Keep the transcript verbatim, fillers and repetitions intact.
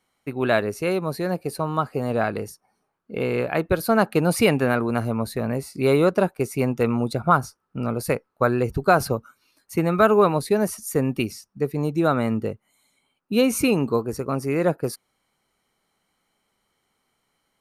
particulares y hay emociones que son más generales. Eh, hay personas que no sienten algunas emociones y hay otras que sienten muchas más. No lo sé cuál es tu caso. Sin embargo, emociones sentís, definitivamente. Y hay cinco que se consideran que son